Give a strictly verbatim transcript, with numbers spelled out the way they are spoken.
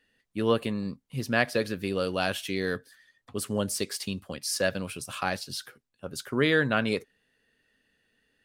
You look in his max exit velo last year was one sixteen point seven, which was the highest of his career, ninety-eighth